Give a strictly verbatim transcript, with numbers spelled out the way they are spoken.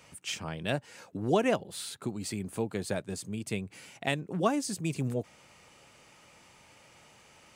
of China. What else could we see in focus at this meeting? And why is this meeting more